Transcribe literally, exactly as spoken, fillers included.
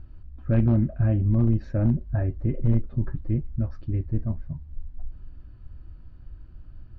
Dragon Eye Morrison a été électrocuté lorsqu'il était enfant.